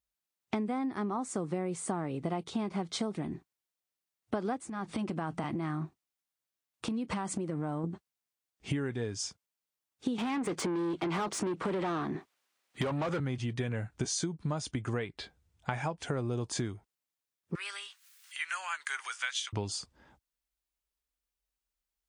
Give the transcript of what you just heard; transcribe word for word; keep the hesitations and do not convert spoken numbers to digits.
And then I'm also very sorry that I can't have children. But let's not think about that now. Can you pass me the robe? Here it is. He hands it to me and helps me put it on. Your mother made you dinner. The soup must be great. I helped her a little too. Really? You know I'm good with vegetables.